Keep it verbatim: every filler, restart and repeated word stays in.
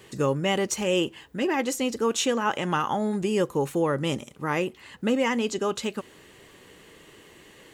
to go meditate. Maybe I just need to go chill out in my own vehicle for a minute, right? Maybe I need to go take a